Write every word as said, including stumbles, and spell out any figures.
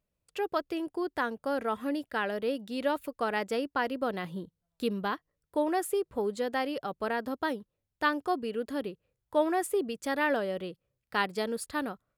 ରାଷ୍ଟ୍ରପତିଙ୍କୁ ତାଙ୍କ ରହଣି କାଳରେ ଗିରଫ କରାଯାଇ ପାରିବ ନାହିଁ କିମ୍ବା କୌଣସି ଫୌଜଦାରୀ ଅପରାଧ ପାଇଁ ତାଙ୍କ ବିରୁଦ୍ଧରେ କୌଣସି ବିଚାରାଳୟରେ କାର୍ଯ୍ୟାନୁଷ୍ଠାନ